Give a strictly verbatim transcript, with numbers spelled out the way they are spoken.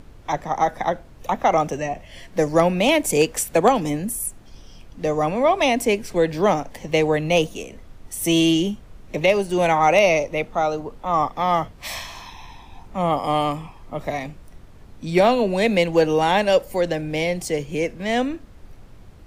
I, I, I, I caught on to that. The romantics, the Romans, the Roman romantics were drunk. They were naked. See, if they was doing all that, they probably would. Uh-uh. Uh-uh. Okay. Young women would line up for the men to hit them.